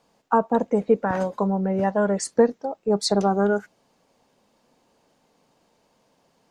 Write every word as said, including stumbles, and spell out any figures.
Ha participado como mediador experto y observador oficial.